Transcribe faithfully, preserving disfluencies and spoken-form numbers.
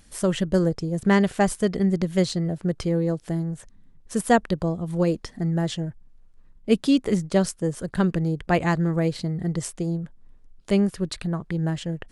Sociability is manifested in the division of material things, susceptible of weight and measure. Equite is justice accompanied by admiration and esteem, things which cannot be measured.